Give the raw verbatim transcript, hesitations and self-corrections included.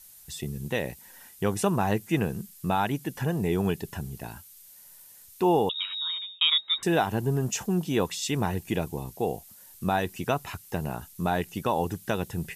수 있는데 여기서 말귀는 말이 뜻하는 내용을 뜻합니다. 또 뜻을 알아듣는 총기 역시 말귀라고 하고 말귀가 밝다나 말귀가 어둡다 같은